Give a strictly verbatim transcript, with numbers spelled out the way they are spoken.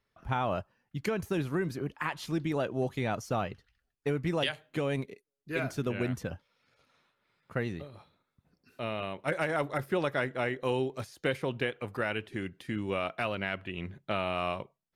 power, you go into those rooms, it would actually be like walking outside. It would be like yeah. going yeah. into the yeah. winter. Crazy. Uh. Uh, I, I I feel like I, I owe a special debt of gratitude to uh, Alan Abdeen uh,